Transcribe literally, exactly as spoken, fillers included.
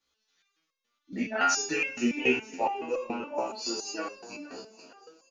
The accident remains popular among officers' young people.